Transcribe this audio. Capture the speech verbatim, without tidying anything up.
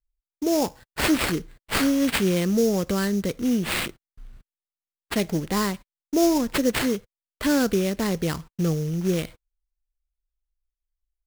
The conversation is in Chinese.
末是指枝节末端的意思。在古代，末这个字特别代表农业。